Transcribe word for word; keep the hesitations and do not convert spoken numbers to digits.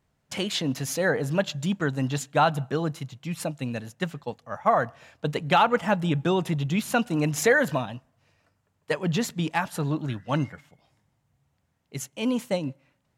invitation to Sarah is much deeper than just God's ability to do something that is difficult or hard, but that God would have the ability to do something in Sarah's mind that would just be absolutely wonderful. Is anything